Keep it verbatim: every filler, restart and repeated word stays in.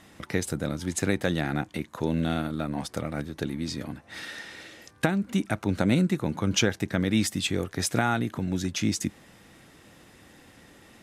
Orchestra della Svizzera italiana e con la nostra radiotelevisione. Tanti appuntamenti con concerti cameristici e orchestrali, con musicisti